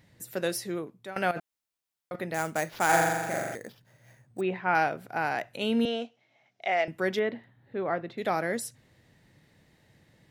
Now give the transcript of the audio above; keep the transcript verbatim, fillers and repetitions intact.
For those who don't know, it's broken down by five characters. We have uh, Amy and Bridget, who are the two daughters.